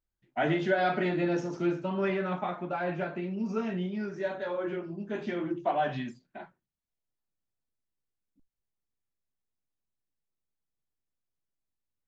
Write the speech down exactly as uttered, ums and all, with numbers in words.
A gente vai aprendendo essas coisas. Estamos aí na faculdade já tem uns aninhos e até hoje eu nunca tinha ouvido falar disso.